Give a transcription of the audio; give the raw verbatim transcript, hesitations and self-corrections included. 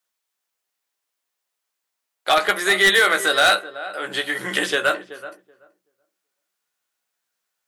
Kanka bize geliyor mesela önceki gün geceden.